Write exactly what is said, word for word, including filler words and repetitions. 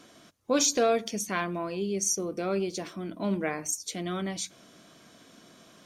هشدار که سرمایهی سودای جهان عمر است چنانش